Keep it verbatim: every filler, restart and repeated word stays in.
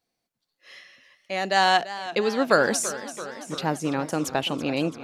And uh, it was reverse, which has, you know, its own special meaning.